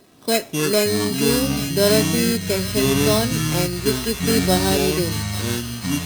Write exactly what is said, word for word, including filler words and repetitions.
Kwek Leng Joo, Dorothy Tessensohn and Zulkifli Baharudin.